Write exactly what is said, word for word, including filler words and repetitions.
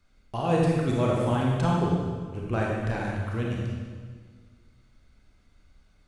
"I think we got a fine tumble," replied Tad, grinning.